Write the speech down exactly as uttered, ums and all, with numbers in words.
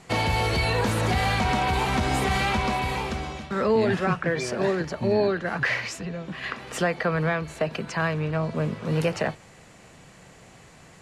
We're old yeah. rockers, yeah. old, yeah. old rockers, you know. It's like coming around the second time, you know, when, when you get to that